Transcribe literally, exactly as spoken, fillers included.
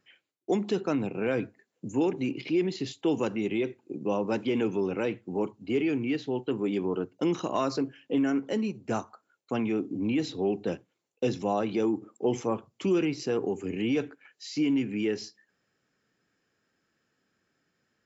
Om te kan ruik, word die chemiese stof wat die reuk, wat jy nou wil ruik, word deur jou neusholte, waar jy word dit ingeasem, en dan in die dak van jou neusholte is waar jou olfaktoriese of reuk senuwees